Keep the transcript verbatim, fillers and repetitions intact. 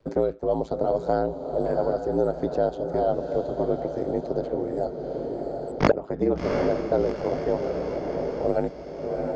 Creo que vamos a trabajar en la elaboración de una ficha asociada a los protocolos y procedimientos de seguridad. El objetivo es organizar la información. Organi